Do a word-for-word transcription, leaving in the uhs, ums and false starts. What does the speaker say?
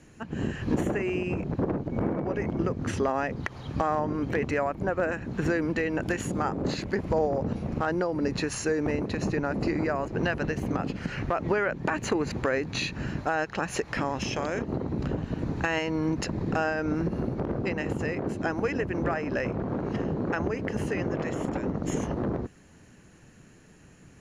see what it looks like on video. I've never zoomed in this much before. I normally just zoom in just, you know, a few yards, but never this much. Right, we're at Battlesbridge uh, Classic Car Show, and um, in Essex, and we live in Rayleigh, and we can see in the distance